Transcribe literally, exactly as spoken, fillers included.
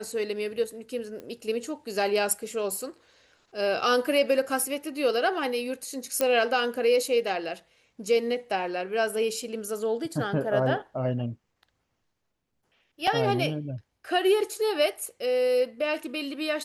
söylemiyor biliyorsun. Ülkemizin iklimi çok güzel yaz kış olsun. Ee, Ankara'ya böyle kasvetli diyorlar ama hani yurt dışına çıksalar herhalde Ankara'ya şey derler. Cennet derler. Biraz da yeşilliğimiz az olduğu için Ay- Ankara'da. Aynen. Yani Aynen hani öyle. kariyer için evet, e, belki belli bir